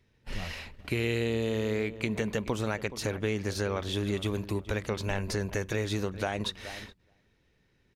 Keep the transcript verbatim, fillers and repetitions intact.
que, que intentem posar aquest servei des de la regidoria de joventut perquè els nens entre tres i dotze anys